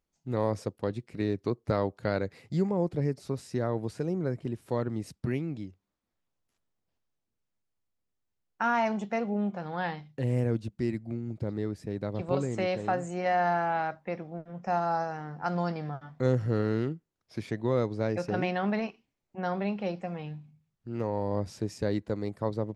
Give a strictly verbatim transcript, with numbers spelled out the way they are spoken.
Nossa, pode crer, total, cara. E uma outra rede social, você lembra daquele fórum Spring? Ah, é um de pergunta, não é? Era o de pergunta, meu, esse aí dava Que você polêmica, hein? fazia pergunta anônima. Aham. Você chegou a usar Eu esse aí? também não, brin... não brinquei também. Nossa, esse aí também causava